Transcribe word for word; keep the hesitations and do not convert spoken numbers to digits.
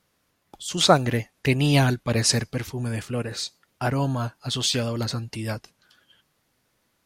Su sangre tenía al parecer perfume de flores, aroma asociado a la santidad.